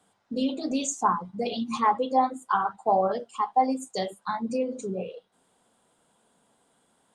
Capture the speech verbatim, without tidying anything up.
Due to this fact, the inhabitants are called "Capellistas" until today.